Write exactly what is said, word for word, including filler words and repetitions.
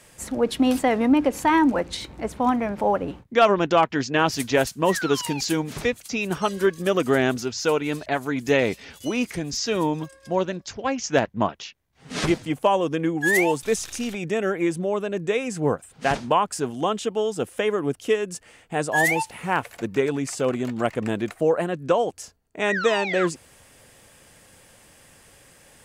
which means that if you make a sandwich, it's four hundred forty. Government doctors now suggest most of us consume fifteen hundred milligrams of sodium every day. We consume more than twice that much. If you follow the new rules, this T V dinner is more than a day's worth. That box of Lunchables, a favorite with kids, has almost half the daily sodium recommended for an adult. And then there's